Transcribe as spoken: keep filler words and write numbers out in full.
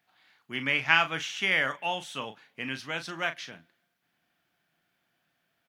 we may have a share also in his resurrection.